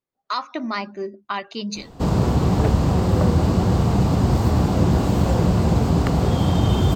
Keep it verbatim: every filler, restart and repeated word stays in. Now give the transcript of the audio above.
after Michael Arcangel.